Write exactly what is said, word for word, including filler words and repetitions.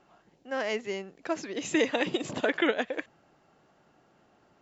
no as in cause we say her Instagram